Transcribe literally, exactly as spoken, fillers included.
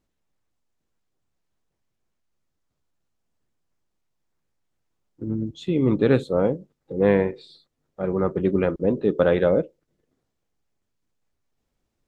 Mm, sí, me interesa, ¿eh? ¿Tenés alguna película en mente para ir a ver?